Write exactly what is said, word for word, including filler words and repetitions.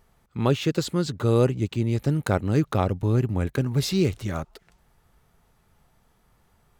معیشتس منٛز غیر یقینیتن کرنٲوۍ کارٕبارۍ مٲلکن وسیع احتیاط ۔